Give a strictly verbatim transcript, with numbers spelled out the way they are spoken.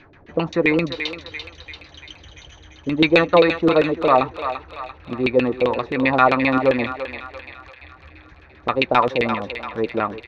Itong syringe. Hindi ganito ang itsura nito ah. Hindi ganito kasi may harang yan dyan eh. Pakita ko sa inyo. Wait lang.